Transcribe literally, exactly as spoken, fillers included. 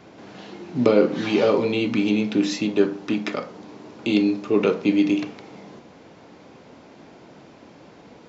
but we are only beginning to see the pickup in productivity